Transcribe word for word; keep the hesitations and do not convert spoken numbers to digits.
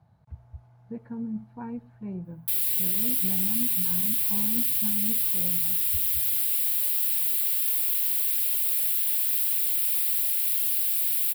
They come in five flavors: cherry, lemon, lime, orange and licorice.